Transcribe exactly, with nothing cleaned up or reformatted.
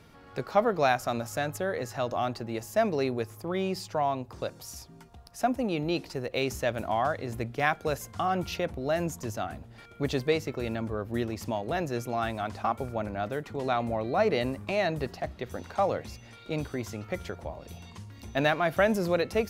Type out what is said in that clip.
The cover glass on the sensor is held onto the assembly with three strong clips. Something unique to the A seven R is the gapless on-chip lens design, which is basically a number of really small lenses lying on top of one another to allow more light in and detect different colors, increasing picture quality. And that, my friends, is what it takes